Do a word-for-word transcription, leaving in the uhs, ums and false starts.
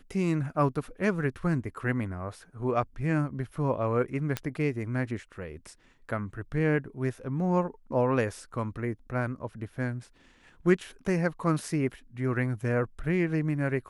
fifteen out of every twenty criminals who appear before our investigating magistrates come prepared with a more or less complete plan of defense, which they have conceived during their preliminary